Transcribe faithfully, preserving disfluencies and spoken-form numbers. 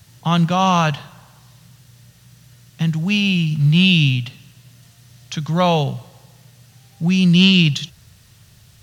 on God, and we need to grow. We need